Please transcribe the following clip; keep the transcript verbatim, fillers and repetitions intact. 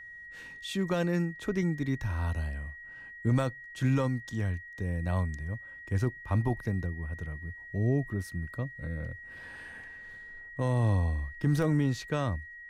슈가는 초딩들이 다 알아요. 음악 줄넘기 할 때 나오는데요. 계속 반복된다고 하더라고요. 오, 그렇습니까? 예. 어, 김성민 씨가